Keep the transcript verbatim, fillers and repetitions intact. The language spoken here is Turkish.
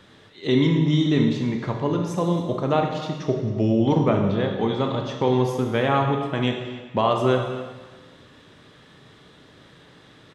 Emin değilim. Şimdi kapalı bir salon o kadar kişi çok boğulur bence. O yüzden açık olması veyahut hani bazı